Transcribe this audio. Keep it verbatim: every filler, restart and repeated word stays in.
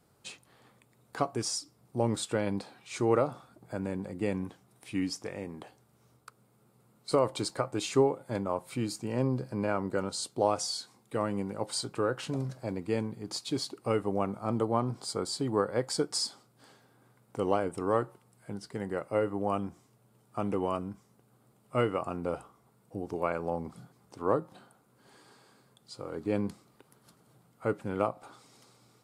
cut this long strand shorter and then again fuse the end. So I've just cut this short and I've fused the end, and now I'm going to splice going in the opposite direction, and again it's just over one under one, so see where it exits the lay of the rope, and it's going to go over one, under one, over under, all the way along the rope. So again, open it up,